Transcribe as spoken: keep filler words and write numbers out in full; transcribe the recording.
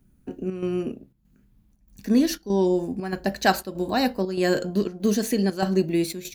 книжку, в мене так часто буває, коли я дуже сильно заглиблююсь у